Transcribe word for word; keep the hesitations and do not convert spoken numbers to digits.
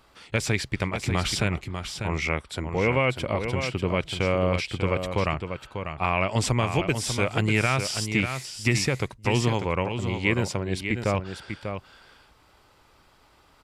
Ja sa ich spýtam, ja aký, máš spýtam aký máš sen. On, že chcem on, bojovať a chcem študovať, a študovať Korán. Korán. Ale on sa ma vôbec, sa ma vôbec ani raz z tých desiatok rozhovorov, ani jeden sa ma nespýtal,